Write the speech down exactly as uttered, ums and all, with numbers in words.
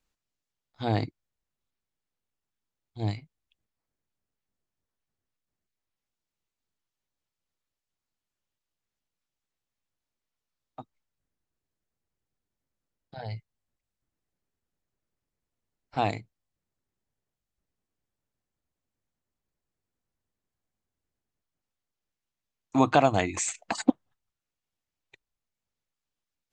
はい。はい。あ、はい。はい。わからないです。